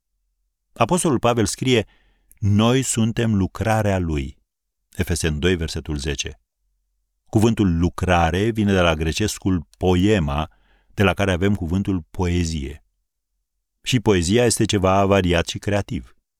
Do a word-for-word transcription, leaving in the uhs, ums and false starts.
Apostolul Pavel scrie: noi suntem lucrarea lui. Efeseni doi, versetul zece. Cuvântul lucrare vine de la grecescul poema, de la care avem cuvântul poezie. Și poezia este ceva variat și creativ.